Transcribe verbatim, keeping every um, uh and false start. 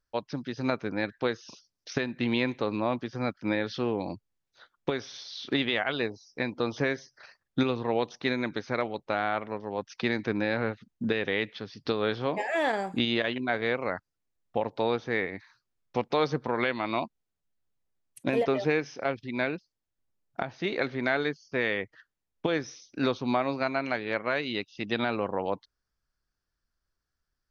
robots empiezan a tener pues sentimientos, ¿no? Empiezan a tener su, pues, ideales. Entonces, los robots quieren empezar a votar, los robots quieren tener derechos y todo eso, Ya. y hay una guerra por todo ese, por todo ese problema, ¿no? Claro. Entonces, al final, así, al final, este, pues, los humanos ganan la guerra y exilian a los robots.